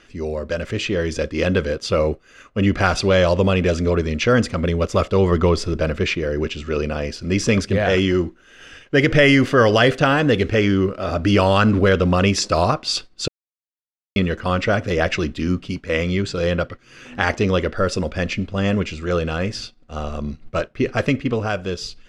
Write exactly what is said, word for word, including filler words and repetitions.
your beneficiaries at the end of it. So when you pass away, all the money doesn't go to the insurance company. What's left over goes to the beneficiary, which is really nice. And these things can yeah. pay you, they can pay you for a lifetime. They can pay you uh, beyond where the money stops. So in your contract, they actually do keep paying you. So they end up acting like a personal pension plan, which is really nice. Um, but I think people have this